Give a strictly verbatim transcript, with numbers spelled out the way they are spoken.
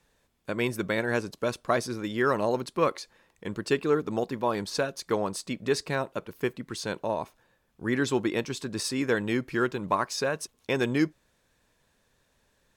That means the Banner has its best prices of the year on all of its books. In particular, the multi-volume sets go on steep discount up to fifty percent off. Readers will be interested to see their new Puritan box sets and the new